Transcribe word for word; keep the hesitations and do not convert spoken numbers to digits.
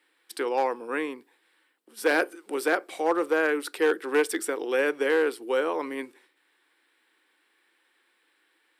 still are a Marine. Was that was that part of those characteristics that led there as well? I mean,